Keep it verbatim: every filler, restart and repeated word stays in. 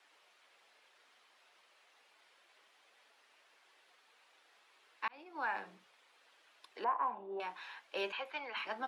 ايوه، لا هي هي تحس ان الحاجات ما